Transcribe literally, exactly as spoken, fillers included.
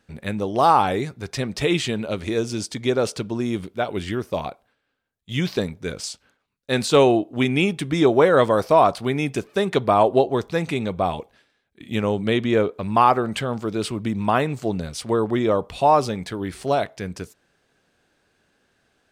And the lie, the temptation of his is to get us to believe that was your thought. You think this. And so we need to be aware of our thoughts. We need to think about what we're thinking about. You know, maybe a, a modern term for this would be mindfulness, where we are pausing to reflect and to